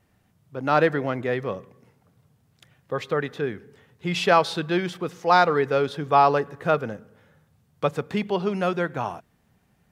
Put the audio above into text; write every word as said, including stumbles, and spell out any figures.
But not everyone gave up. Verse thirty-two, he shall seduce with flattery those who violate the covenant, but the people who know their God